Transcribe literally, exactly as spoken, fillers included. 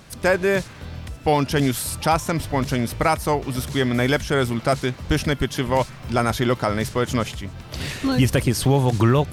Wtedy w połączeniu z czasem, w połączeniu z pracą uzyskujemy najlepsze rezultaty, pyszne pieczywo dla naszej lokalnej społeczności. No i... Jest takie słowo glo